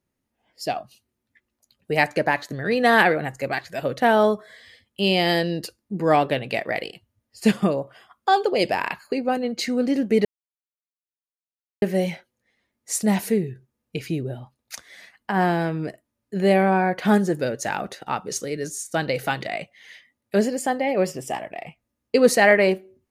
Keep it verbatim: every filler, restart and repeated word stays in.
So we have to get back to the marina. Everyone has to get back to the hotel. And we're all going to get ready. So on the way back, we run into a little bit of a snafu, if you will. Um, there are tons of boats out, obviously. It is Sunday fun day. Was it a Sunday or was it a Saturday? It was Saturday